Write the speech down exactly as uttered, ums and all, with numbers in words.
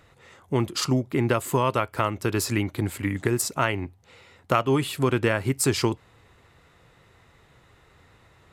und schlug in der Vorderkante des linken Flügels ein. Dadurch wurde der Hitzeschutz